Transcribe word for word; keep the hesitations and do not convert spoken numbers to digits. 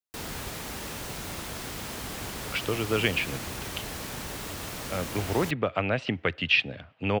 Что же за женщины тут такие? А, ну, вроде бы она симпатичная, но